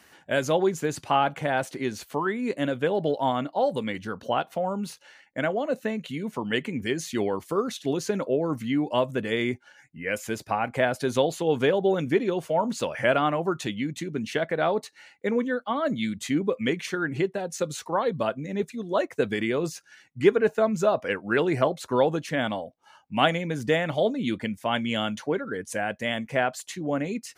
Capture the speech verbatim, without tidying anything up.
As always, this podcast is free and available on all the major platforms, and I want to thank you for making this your first listen or view of the day. Yes, this podcast is also available in video form, so head on over to YouTube and check it out. And when you're on YouTube, make sure and hit that subscribe button, and if you like the videos, give it a thumbs up. It really helps grow the channel. My name is Dan Holme. You can find me on Twitter. It's at Dan Caps two one eight.